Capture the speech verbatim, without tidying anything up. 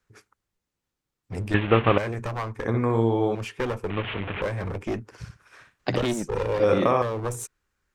الجيش ده طالع لي طبعا كأنه مشكلة في النص، انت فاهم اكيد. بس اكيد اه, اكيد. آه بس